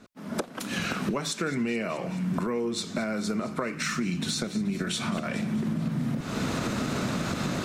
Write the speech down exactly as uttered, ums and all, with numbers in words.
Western Mayo grows as an upright tree to seven meters high.